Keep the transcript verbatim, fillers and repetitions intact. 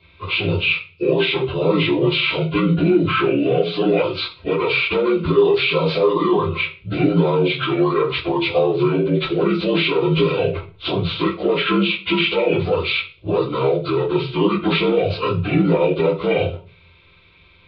Excellence. Or surprise you with something Blue she'll love for life, like a stunning pair of sapphire earrings. Blue Nile's jewelry experts are available twenty-four seven to help, from fit questions to style advice. Right now, get up to thirty percent off at Blue Nile dot com.